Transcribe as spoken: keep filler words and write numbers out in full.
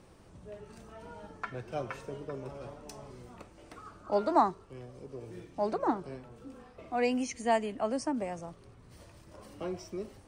Metal işte, bu da metal. Oldu mu? Evet, o da oldu. Oldu mu? Evet. O rengi hiç güzel değil. Alıyorsan beyaz al. Hangisini?